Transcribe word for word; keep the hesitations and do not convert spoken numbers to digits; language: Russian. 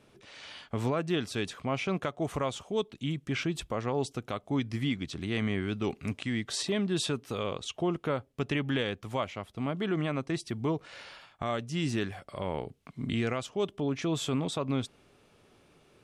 владельцы этих машин, каков расход, и пишите, пожалуйста, какой двигатель. Я имею в виду кью икс семьдесят, сколько потребляет ваш автомобиль. У меня на тесте был дизель, и расход получился, ну, с одной стороны,